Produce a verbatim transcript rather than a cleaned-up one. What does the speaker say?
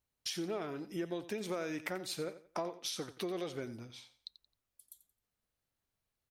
evolucionant i amb el temps va dedicant-se al sector de les vendes.